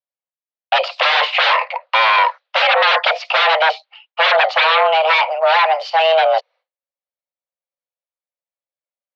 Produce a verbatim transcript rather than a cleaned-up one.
It's fast track. Uh, Peter Market's kind of just on its own. It hadn't, we haven't seen in the